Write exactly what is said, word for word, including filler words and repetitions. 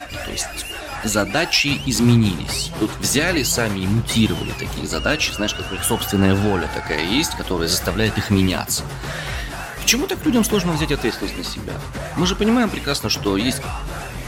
То есть задачи изменились. Тут взяли сами и мутировали такие задачи, знаешь, как у них собственная воля такая есть, которая заставляет их меняться. Почему так людям сложно взять ответственность на себя? Мы же понимаем прекрасно, что есть